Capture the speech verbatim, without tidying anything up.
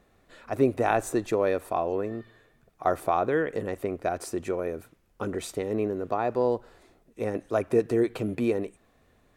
I think that's the joy of following our Father, and I think that's the joy of understanding in the Bible, and like that there can be an